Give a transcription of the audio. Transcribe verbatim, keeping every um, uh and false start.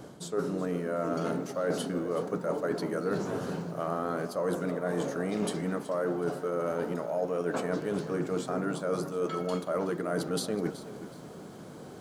Certainly uh, try to uh, put that fight together. Uh, it's always been a guy's dream to unify with uh, you know all the other champions. Billy Joe Saunders has the, the one title that Ganai's missing. We